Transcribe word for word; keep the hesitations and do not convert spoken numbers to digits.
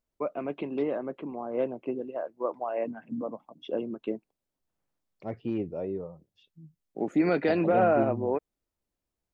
اماكن ليا اماكن معينه كده، ليها اجواء معينه احب اروحها، مش اي مكان. اكيد ايوه. وفي مكان الحاجات بقى دي. بقول